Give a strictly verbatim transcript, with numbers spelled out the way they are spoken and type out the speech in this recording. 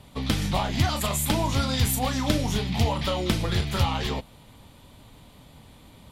А я заслуженный свой ужин гордо уплетаю.